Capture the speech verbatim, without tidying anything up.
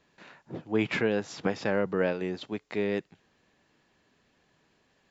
Waitress by Sara Bareilles, Wicked.